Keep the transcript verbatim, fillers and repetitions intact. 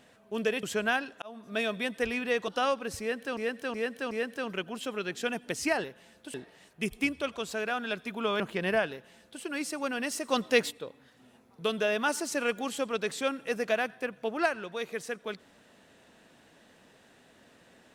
un derecho constitucional a un medio ambiente libre de contado, presidente, presidente, presidente, presidente, un recurso de protección especiales. Entonces, distinto al consagrado en el artículo veinte generales. Entonces uno dice, bueno, en ese contexto, donde además ese recurso de protección es de carácter popular, lo puede ejercer cualquier